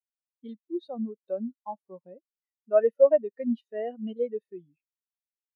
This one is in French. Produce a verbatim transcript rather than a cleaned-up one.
Il pousse en automne en forêt, dans les forêts de conifères mêlés de feuillus.